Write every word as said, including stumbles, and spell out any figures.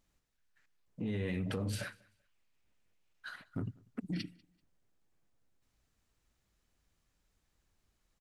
Y entonces,